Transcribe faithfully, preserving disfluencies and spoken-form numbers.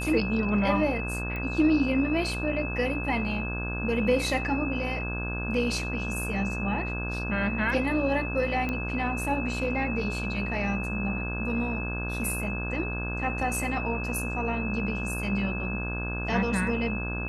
hissediyor bunu. Evet. iki bin yirmi beş böyle garip, hani böyle beş rakamı bile değişik bir hissiyat var. Hı hı. Genel olarak böyle hani finansal bir şeyler değişecek hayatında. Bunu hissettim. Hatta sene ortası falan gibi hissediyordum. Daha Hı doğrusu hı. böyle